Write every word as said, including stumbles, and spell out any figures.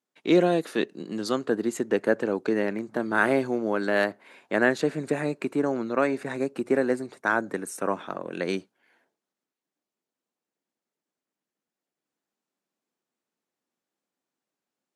إيه رأيك في نظام تدريس الدكاترة وكده؟ يعني أنت معاهم والّا يعني أنا شايف إن في حاجات كتيرة ومن رأيي في حاجات كتيرة لازم تتعدل الصراحة والّا إيه؟